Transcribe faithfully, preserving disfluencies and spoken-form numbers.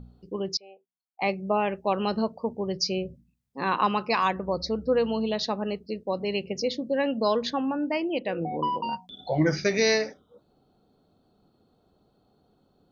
করেছে, একবার কর্মাধ্যক্ষ করেছে, আমাকে আট বছর ধরে মহিলা সভানেত্রীর পদে রেখেছে, সুতরাং দল সম্মান দেয়নি এটা আমি বলবো না। কংগ্রেস থেকে